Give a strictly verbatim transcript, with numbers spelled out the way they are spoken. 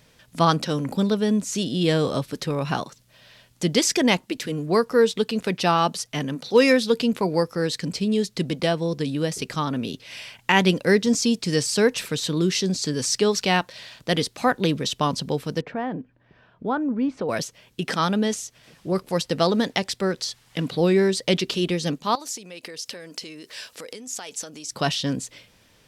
Von Toon Quinlivan, C E O of Futuro Health. The disconnect between workers looking for jobs and employers looking for workers continues to bedevil the U S economy, adding urgency to the search for solutions to the skills gap that is partly responsible for the trend. One resource economists, workforce development experts, employers, educators, and policymakers turn to for insights on these questions